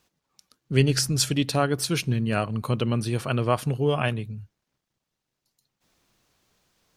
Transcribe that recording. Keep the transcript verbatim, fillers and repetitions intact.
Wenigstens für die Tage zwischen den Jahren konnte man sich auf eine Waffenruhe einigen.